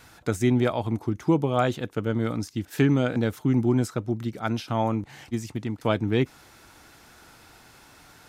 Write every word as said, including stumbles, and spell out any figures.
Das sehen wir auch im Kulturbereich, etwa wenn wir uns die Filme in der frühen Bundesrepublik anschauen, die sich mit dem Zweiten Weltkrieg